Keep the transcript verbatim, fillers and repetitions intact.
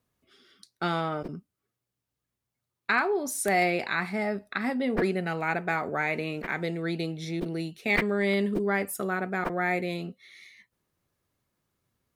Um, I will say I have I have been reading a lot about writing. I've been reading Julie Cameron, who writes a lot about writing.